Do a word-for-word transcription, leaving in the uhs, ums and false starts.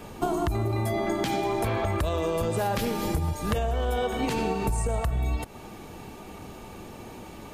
'Cause I do love you so.